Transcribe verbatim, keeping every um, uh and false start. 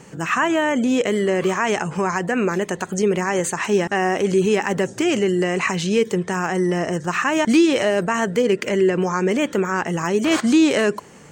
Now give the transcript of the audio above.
ضحايا للرعاية أو عدم معناتها تقديم رعاية صحية اللي هي أدابتي للحاجيات متاع الضحايا، لبعد ذلك المعاملات مع العائلات،